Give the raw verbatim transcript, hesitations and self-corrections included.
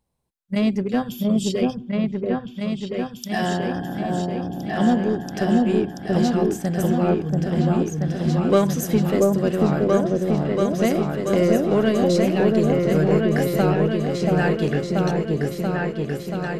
Neydi biliyor musunuz? Şey, neydi biliyor musunuz? Neydi biliyor musunuz? Şey, şey, ama bu tabii bir beş altı senesi var bunun. Bağımsız Film Festivali var. Bağımsız ve oraya şeyler geliyor. Böyle kısa şeyler geliyor. Kısa geliyor.